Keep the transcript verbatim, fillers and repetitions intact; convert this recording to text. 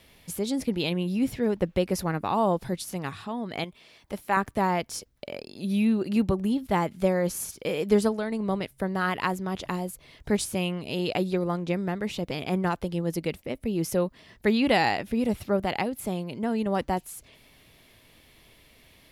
decisions can be. I mean, you threw out the biggest one of all, purchasing a home, and the fact that you you believe that there's there's a learning moment from that as much as purchasing a, a year-long gym membership and, and not thinking it was a good fit for you. So for you to for you to throw that out saying, no, you know what, that's